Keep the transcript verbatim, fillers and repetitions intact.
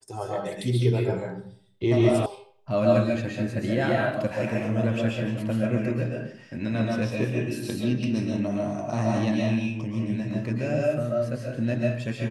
يعني احكي لي كده كان ايه اللي يفرق؟ هقول لك بشكل سريع اكتر حاجه بعملها بشكل مستمر وكده، ان انا مسافر السويد، لان انا اهلي يعني مقيمين هناك وكده، فمسافر هناك بشكل